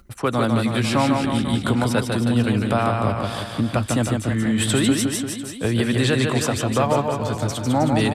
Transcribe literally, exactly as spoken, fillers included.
fois dans la musique de chambre, il, il commence à tenir une part, une partie un peu plus solide. Euh, il y avait déjà des concerts baroques pour cet instrument, mais